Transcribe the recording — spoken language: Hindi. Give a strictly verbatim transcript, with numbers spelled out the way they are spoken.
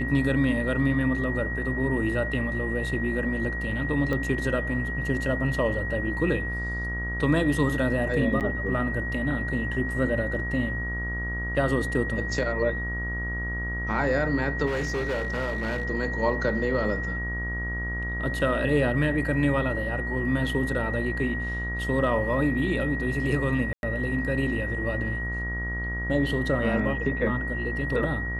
इतनी गर्मी है, गर्मी में मतलब घर पे तो बोर हो ही जाते हैं, मतलब वैसे भी गर्मी लगती है ना, तो मतलब चिड़चिड़ापन चिड़चिड़ापन सा हो जाता है बिल्कुल है। तो मैं भी सोच रहा था यार हाँ कहीं यार बाहर का बिल्कुल। प्लान करते हैं ना, कहीं ट्रिप वगैरह करते हैं। क्या सोचते हो तुम? अच्छा भाई, हाँ यार मैं तो वही सोच रहा था, मैं तुम्हें कॉल करने ही वाला था। अच्छा, अरे यार मैं भी करने वाला था यार कॉल, मैं सोच रहा था कि कहीं सो रहा होगा वही भी अभी, तो इसलिए कॉल नहीं कर रहा था, लेकिन कर ही लिया फिर बाद में। मैं भी सोच रहा हूँ यार हाँ बाहर का ठीक है। प्लान कर लेते हैं तो थोड़ा।